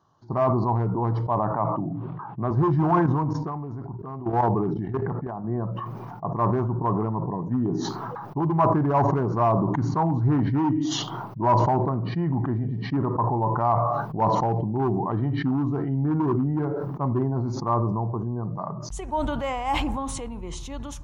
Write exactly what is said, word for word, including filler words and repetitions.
estradas ao redor de Paracatu. Nas regiões onde estamos executando obras de recapeamento através do programa Provias, todo o material fresado, que são os rejeitos do asfalto antigo que a gente tira para colocar o asfalto novo, a gente usa em melhoria também nas estradas não pavimentadas. Segundo o D R, vão ser investidos